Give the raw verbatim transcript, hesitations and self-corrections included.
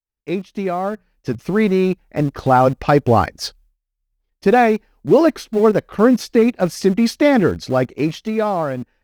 H D R to three D, and cloud pipelines. Today, we'll explore the current state of S M P E standards like H D R and